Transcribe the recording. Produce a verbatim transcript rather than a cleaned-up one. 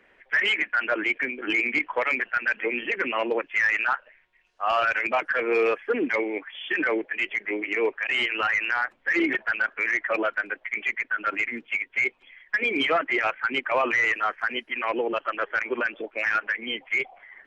Very standard lingi koram standard domjig nalo chiaina. Ah, rembaka sindo shindo tnichigu yo kari laina. Very standard perikola and the kinchik and the living chiki. Ani niwa dia sani kawale na sani tinalo la tanda sangulan so kaya da nichi.